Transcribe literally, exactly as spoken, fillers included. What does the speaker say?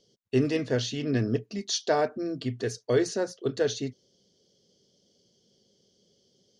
In den verschiedenen Mitgliedstaaten gibt es äußerst unterschiedliche